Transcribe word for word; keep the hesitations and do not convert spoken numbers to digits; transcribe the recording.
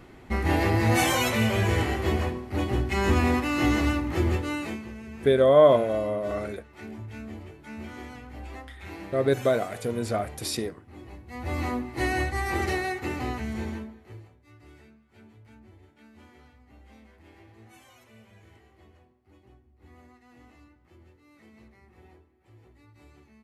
Però Robert Baratheon, esatto, sì.